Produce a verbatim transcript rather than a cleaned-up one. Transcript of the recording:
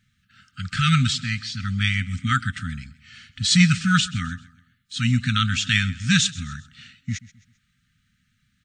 on common mistakes that are made with marker training. To see the first part, so you can understand this part, you should